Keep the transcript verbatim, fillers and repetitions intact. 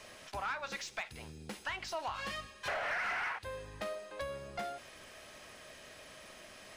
That's what I was expecting. Thanks a lot.